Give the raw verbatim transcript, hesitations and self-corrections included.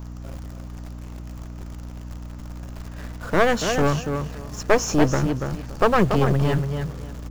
Хорошо. Спасибо. Помоги мне.